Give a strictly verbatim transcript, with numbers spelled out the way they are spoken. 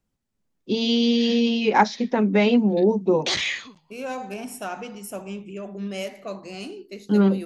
E acho que também mudo. E alguém sabe disso? Alguém viu? Algum médico? Alguém testemunhou?